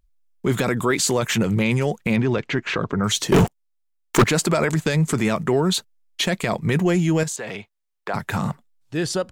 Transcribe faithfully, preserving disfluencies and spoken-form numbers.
We've got a great selection of manual and electric sharpeners too. For just about everything for the outdoors, check out midway U S A dot com. This up